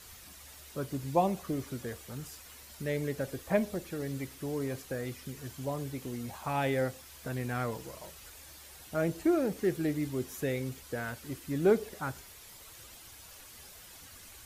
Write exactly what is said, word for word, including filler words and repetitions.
but with one crucial difference, namely that the temperature in Victoria Station is one degree higher than in our world. Now, intuitively, we would think that if you look at